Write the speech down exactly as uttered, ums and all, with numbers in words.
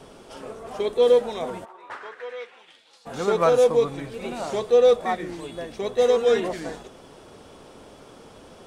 সতেরো পনেরো সতেরো বত্রিশ সতেরো তিরিশ সতেরো পঁয়ত্রিশ